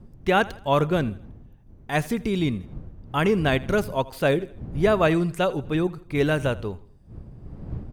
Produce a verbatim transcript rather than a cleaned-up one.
त्यात ऑर्गन, ॲसिटिलीन आणि nitrous oxide या वायूंचा उपयोग केला जातो.